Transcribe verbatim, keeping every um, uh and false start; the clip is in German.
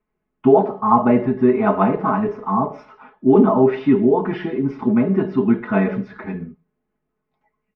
Dort arbeitete er weiter als Arzt, ohne auf chirurgische Instrumente zurückgreifen zu können.